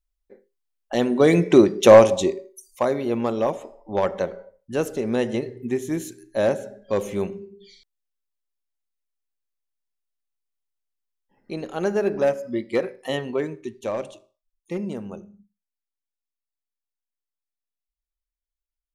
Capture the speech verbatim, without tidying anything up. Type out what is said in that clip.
I am going to charge five milliliters of water. Just imagine this is as perfume. In another glass beaker, I am going to charge ten milliliters.